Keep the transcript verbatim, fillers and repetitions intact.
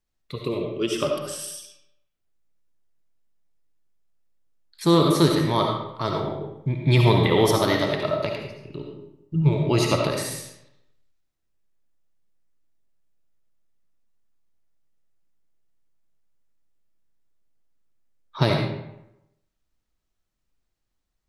とても美味しかったです。そう、そうですね。まあ、あの、に日本で大阪で食べただけですけど、もう美味しかったです。はい。